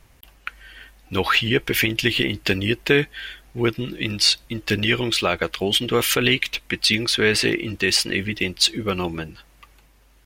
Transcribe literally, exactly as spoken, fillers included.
Noch hier befindliche Internierte wurden ins Internierungslager Drosendorf verlegt beziehungsweise in dessen Evidenz übernommen.